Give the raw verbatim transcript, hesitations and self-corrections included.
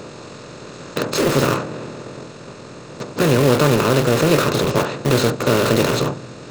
这么复杂？那你问我当你拿了那个枫叶卡是怎么画，那就是呃很简单是吧？